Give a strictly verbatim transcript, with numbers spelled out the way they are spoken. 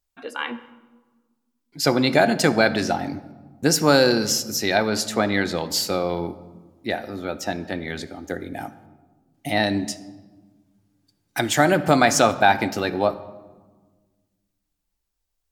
design. So when you got into web design, this was, let's see, I was twenty years old. So yeah, it was about ten, ten years ago. I'm thirty now. And I'm trying to put myself back into like what